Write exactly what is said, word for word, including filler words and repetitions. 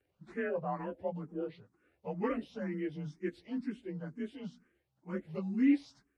care about our public worship. But what I'm saying is, is it's interesting that this is like the least